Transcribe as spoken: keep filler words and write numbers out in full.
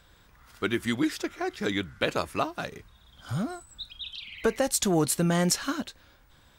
But if you wish to catch her, you'd better fly. Huh? But that's towards the man's hut.